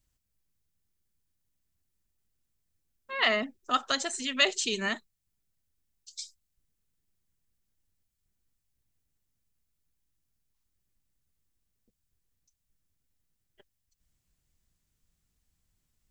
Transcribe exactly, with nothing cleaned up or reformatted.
É, o importante é se divertir, né?